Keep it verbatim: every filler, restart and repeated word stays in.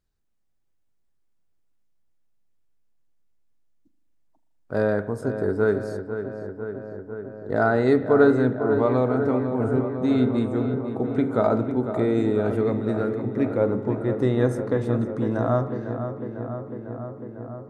É, com certeza, é isso. E aí, por exemplo, o Valorant é um conjunto de, de jogo complicado, porque a jogabilidade é complicada, porque tem essa questão de pinar.